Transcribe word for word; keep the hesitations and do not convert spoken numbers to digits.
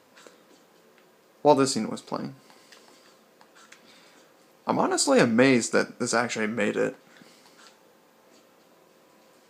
while this scene was playing. I'm honestly amazed that this actually made it.